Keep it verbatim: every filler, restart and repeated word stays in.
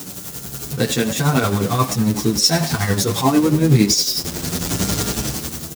The chanchada would often include satires of Hollywood movies.